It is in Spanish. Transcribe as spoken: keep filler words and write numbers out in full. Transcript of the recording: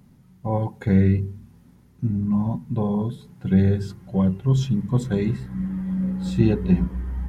Ok. Uno, dos, tres, cuatro, cinco, seis, siete.